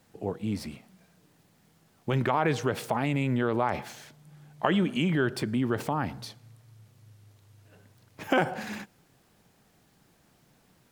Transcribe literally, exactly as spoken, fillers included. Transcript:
or easy? When God is refining your life, are you eager to be refined?